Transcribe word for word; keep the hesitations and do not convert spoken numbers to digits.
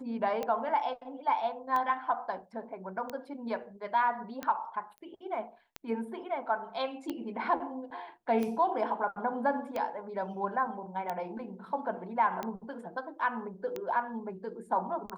Thì đấy có nghĩa là em nghĩ là em ờ, đang học tập trở thành một nông dân chuyên nghiệp, người ta thì đi học thạc sĩ này, tiến sĩ này, còn em chị thì đang cày cuốc để học làm nông dân chị ạ, tại vì là muốn là một ngày nào đấy mình không cần phải đi làm nữa, mình tự sản xuất thức ăn, mình tự ăn mình tự sống được